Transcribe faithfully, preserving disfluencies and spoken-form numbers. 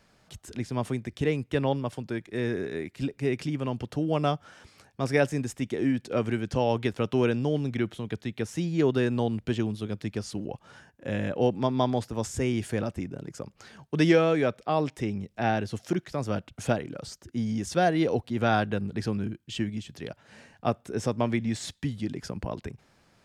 liksom, man får inte kränka någon, man får inte eh, kliva någon på tårna. Man ska alltså inte sticka ut överhuvudtaget, för att då är det någon grupp som kan tycka si och det är någon person som kan tycka så. Eh, och man, man måste vara safe hela tiden. Liksom. Och det gör ju att allting är så fruktansvärt färglöst i Sverige och i världen liksom nu tjugo tjugotre. Att, så att man vill ju spy liksom på allting.